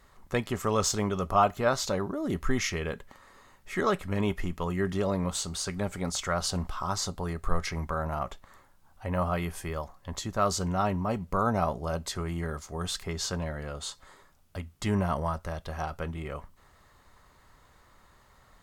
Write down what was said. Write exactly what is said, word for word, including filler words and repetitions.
Thank you for listening to the podcast. I really appreciate it. If you're like many people, you're dealing with some significant stress and possibly approaching burnout. I know how you feel. In two thousand nine, my burnout led to a year of worst-case scenarios. I do not want that to happen to you.